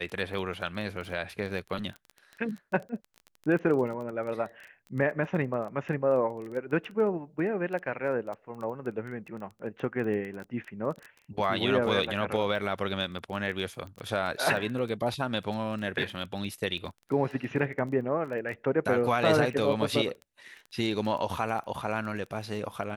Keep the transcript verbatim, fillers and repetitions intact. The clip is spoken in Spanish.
y tres euros al mes, o sea, es que es de coña. Debe ser bueno, bueno, la verdad. Me, me has animado, me has animado a volver. De hecho, voy a, voy a ver la carrera de la Fórmula uno del dos mil veintiuno, el choque de Latifi, ¿no? Buah, Y yo voy no a puedo, ver la yo no puedo carrera. verla porque me, me pongo nervioso. O sea, sabiendo lo que pasa, me pongo nervioso, me pongo histérico. Como si quisieras que cambie, ¿no? La, la historia, Tal pero cual, sabes que exacto, no va a como si, pasar. sí, como ojalá, ojalá no le pase, ojalá